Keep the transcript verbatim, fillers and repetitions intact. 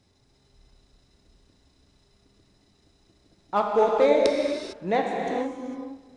À côté, next to